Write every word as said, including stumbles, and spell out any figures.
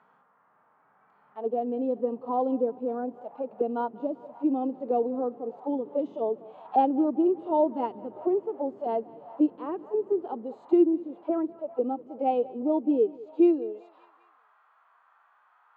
And again, many of them calling their parents to pick them up. Just a few moments ago, we heard from school officials, and we're being told that the principal says the absences of the students whose parents picked them up today will be excused